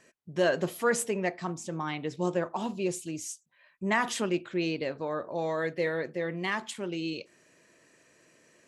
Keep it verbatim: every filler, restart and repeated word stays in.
the, the first thing that comes to mind is, well, they're obviously naturally creative, or, or they're, they're naturally